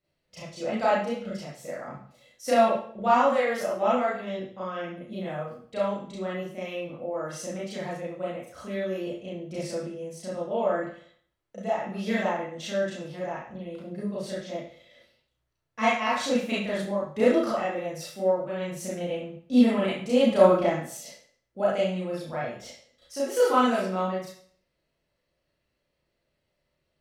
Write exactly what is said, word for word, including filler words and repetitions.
protect you. And God did protect Sarah. So while there's a lot of argument on, you know, don't do anything or submit to your husband when it's clearly in disobedience to the Lord, that we hear that in the church and we hear that, you know, you can Google search it. I actually think there's more biblical evidence for women submitting, even when it did go against what they knew was right. So this is one of those moments